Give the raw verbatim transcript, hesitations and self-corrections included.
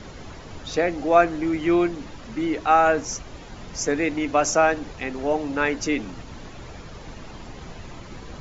Shangguan Liuyun, B R Srinivasan and Wong Nai Chin.